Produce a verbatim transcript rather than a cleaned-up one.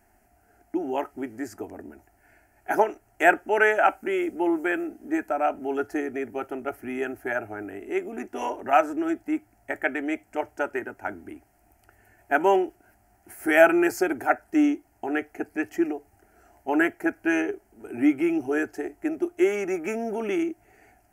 To work with this government. এখন এরপরে আপনি বলবেন যে তারা বলেছে নির্বাচনটা ফ্রি অ্যান্ড ফেয়ার হয় নাই, এগুলি তো রাজনৈতিক একাডেমিক চর্চাতে এটা থাকবেই, এবং ফেয়ারনেসের ঘাটতি অনেক ক্ষেত্রে ছিল, অনেক ক্ষেত্রে রিগিং হয়েছে, কিন্তু এই রিগিংগুলি